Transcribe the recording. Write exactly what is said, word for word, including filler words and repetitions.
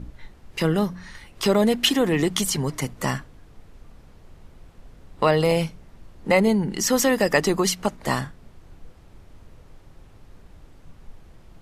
별로 결혼의 필요를 느끼지 못했다. 원래 나는 소설가가 되고 싶었다.